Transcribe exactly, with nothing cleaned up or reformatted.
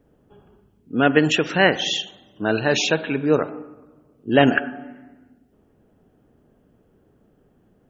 ما بنشوفهاش، ما لهاش شكل بيرى لنا.